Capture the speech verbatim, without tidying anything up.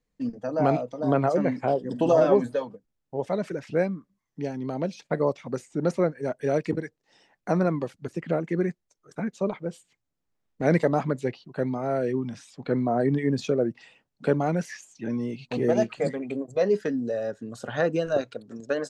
ما طالع أنا- طالع ما انا هقول لك مثلا حاجه، ما هو بطولة بص، مزدوجة. هو فعلا في الافلام يعني ما عملش حاجه واضحه، بس مثلا الع- العيال كبرت. انا لما بف- بفتكر العيال كبرت، سعيد صالح بس، مع ان كان معاه احمد زكي، وكان معاه يونس، وكان معاه يون- يونس شلبي، وكان معاه ناس يعني خد ك- بالك، كتير. بن- بالنسبة لي في ال- في المسرحية دي، أنا كان بالنسبة لي